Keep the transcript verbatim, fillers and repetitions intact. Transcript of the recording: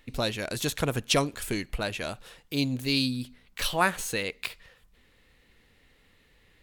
pleasure, as just kind of a junk food pleasure in the classic